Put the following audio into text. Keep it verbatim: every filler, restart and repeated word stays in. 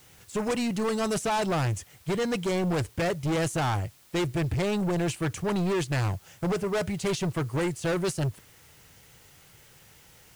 So what are you doing on the sidelines? Get in the game with BetDSI. They've been paying winners for twenty years now, and with a reputation for great service and